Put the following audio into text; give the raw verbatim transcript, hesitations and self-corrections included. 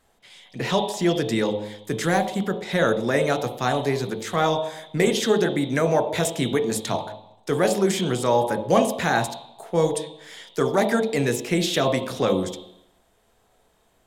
And to help seal the deal, the draft he prepared laying out the final days of the trial made sure there'd be no more pesky witness talk. The resolution resolved that once passed, quote, "The record in this case shall be closed."